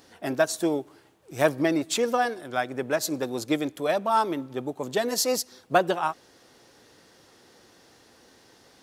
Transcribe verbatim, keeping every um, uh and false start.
And that's to have many children, like the blessing that was given to Abraham in the book of Genesis, but there are